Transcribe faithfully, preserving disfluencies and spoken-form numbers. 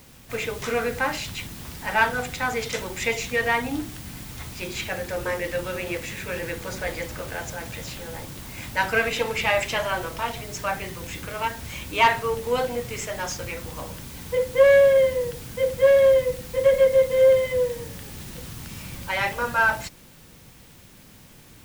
Poszło krowy paść, a rano w czas, jeszcze był przed śniadaniem. Dzieciaka by to mamie do głowy nie przyszło, żeby posłać dziecko pracować przed śniadaniem. Na krowy się musiały w czas rano paść, więc chłopiec był przy krowach. Jak był głodny, ty se na sobie chuchał. A jak mama